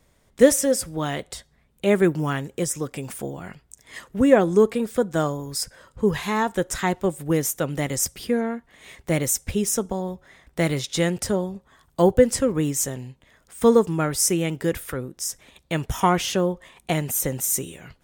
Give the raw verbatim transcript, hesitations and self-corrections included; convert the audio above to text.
This is what everyone is looking for. We are looking for those who have the type of wisdom that is pure, that is peaceable, that is gentle, open to reason, full of mercy and good fruits, impartial and sincere.